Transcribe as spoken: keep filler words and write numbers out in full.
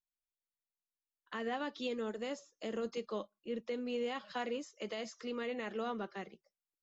Adabakien ordez errotiko irtenbideak jarriz eta ez klimaren arloan bakarrik.